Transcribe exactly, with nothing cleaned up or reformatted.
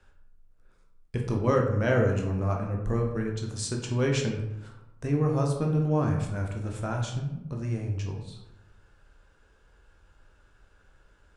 If the word marriage were not inappropriate to the situation, they were husband and wife after the fashion of the angels.